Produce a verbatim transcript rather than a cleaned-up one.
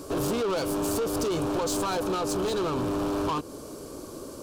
V R E F fifteen plus five knots minimum on